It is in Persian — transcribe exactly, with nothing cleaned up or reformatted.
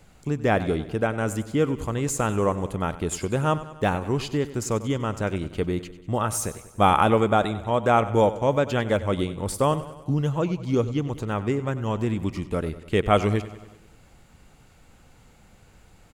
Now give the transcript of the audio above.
دریایی که در نزدیکی رودخانه سن لوران متمرکز شده هم در رشد اقتصادی منطقه کبک مؤثره و علاوه بر اینها در باغ‌ها و جنگل‌های این استان گونه‌های گیاهی متنوع و نادری وجود داره که پژوهش